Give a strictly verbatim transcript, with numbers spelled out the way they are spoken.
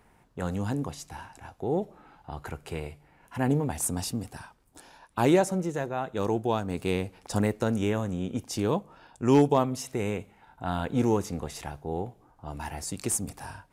연유한 것이다 라고 그렇게 하나님은 말씀하십니다. 아히야 선지자가 여로보암에게 전했던 예언이 있지요. 르호보암 시대에 이루어진 것이라고 말할 수 있겠습니다.